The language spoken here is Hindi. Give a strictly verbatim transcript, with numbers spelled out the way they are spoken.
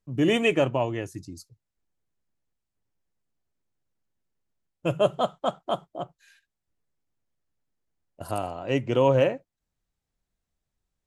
बिलीव नहीं कर पाओगे ऐसी चीज को। हाँ, एक गिरोह है